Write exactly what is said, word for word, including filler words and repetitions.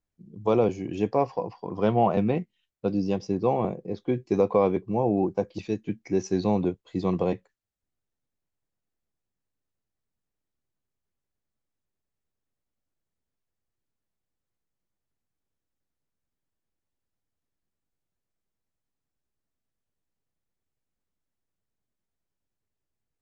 voilà, je j'ai pas fr- fr- vraiment aimé la deuxième saison. Est-ce que tu es d'accord avec moi ou tu as kiffé toutes les saisons de Prison Break?